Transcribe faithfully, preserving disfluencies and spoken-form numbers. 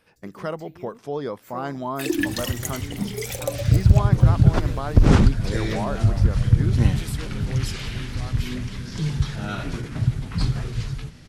Incredible portfolio of fine wines from eleven countries. These wines not only embody the unique terroir in which they are produced,